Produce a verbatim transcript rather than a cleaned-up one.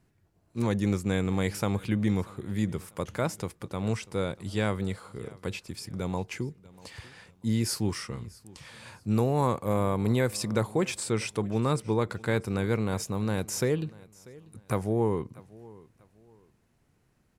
ну, один из, наверное, моих самых любимых видов подкастов, потому что я в них почти всегда молчу и слушаю. Но э, мне всегда хочется, чтобы у нас была какая-то, наверное, основная цель того,